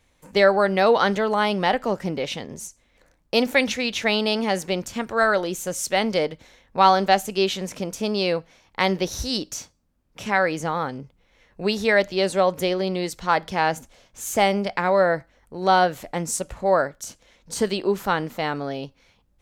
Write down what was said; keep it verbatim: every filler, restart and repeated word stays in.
There were no underlying medical conditions. Infantry training has been temporarily suspended while investigations continue, and the heat carries on. We here at the Israel Daily News Podcast send our love and support to the Ufan family